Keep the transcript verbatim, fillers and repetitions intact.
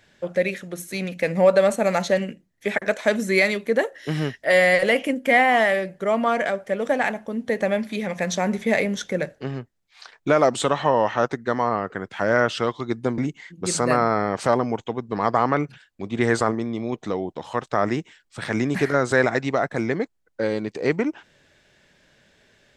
او تاريخ بالصيني، كان هو ده مثلا عشان في حاجات حفظ يعني وكده. مهم. آه لكن كجرامر او كلغة لا، انا كنت تمام فيها، ما كانش عندي فيها اي مشكلة. مهم. لا لا، بصراحة حياة الجامعة كانت حياة شيقة جدا لي. بس جدا. أنا فعلا مرتبط بميعاد عمل، مديري هيزعل مني موت لو اتأخرت عليه، فخليني كده زي العادي بقى أكلمك، آه، نتقابل.